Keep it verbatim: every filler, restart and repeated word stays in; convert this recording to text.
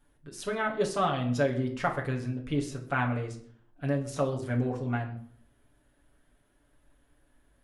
But swing out your signs, O ye traffickers in the peace of families, and in the souls of immortal men.